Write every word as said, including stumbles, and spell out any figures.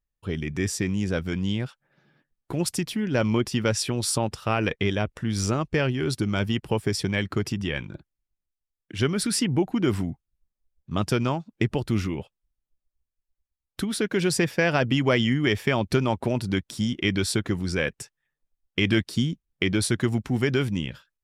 et les décennies à venir constituent la motivation centrale et la plus impérieuse de ma vie professionnelle quotidienne. Je me soucie beaucoup de vous, maintenant et pour toujours. Tout ce que je sais faire à B Y U est fait en tenant compte de qui et de ce que vous êtes, et de qui et de ce que vous pouvez devenir.